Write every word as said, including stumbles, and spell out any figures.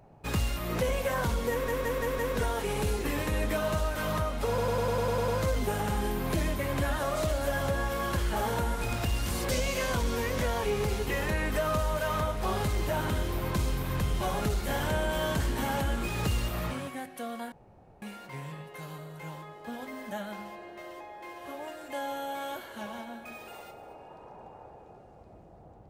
네가 없는 거리를 걸어본다. 그게 나온다. 네가 없는 거리를 걸어본다. 본다. 네가 떠난 길을 걸어본다. 본다.